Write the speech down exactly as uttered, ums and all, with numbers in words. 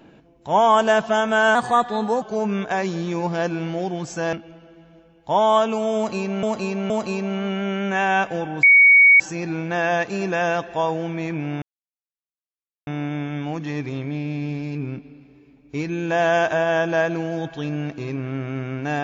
قال فما خطبكم أيها المرسل قالوا إن إن إنا أرسلنا إلى قوم مجرمين إلا آل لوط إنا